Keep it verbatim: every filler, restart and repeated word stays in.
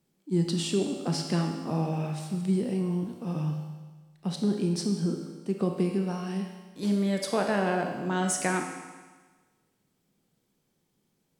irritation og skam og forvirring og også noget ensomhed. Det går begge veje. Jamen, jeg tror, der er meget skam.